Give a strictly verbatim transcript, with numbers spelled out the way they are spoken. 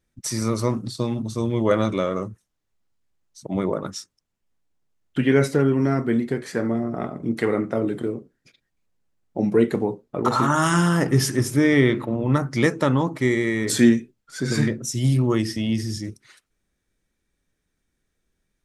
Sí, son, son, son, son muy buenas, la verdad. Son muy buenas. Tú llegaste a ver una bélica que se llama Inquebrantable, creo. Unbreakable, algo así. Ah, es, es de como un atleta, ¿no? Que Sí, sí, se sí. envía- Sí, güey, sí, sí, sí.